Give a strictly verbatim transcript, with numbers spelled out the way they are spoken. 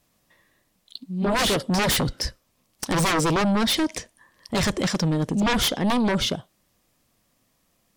מושות. מושות. אז זהו, זה לא מושות? איך את, איך את אומרת את זה? מושה, אני מושה.